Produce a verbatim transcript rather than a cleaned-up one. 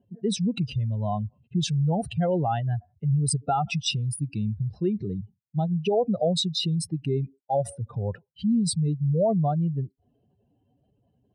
This rookie came along. He was from North Carolina, and he was about to change the game completely. Michael Jordan also changed the game off the court. He has made more money than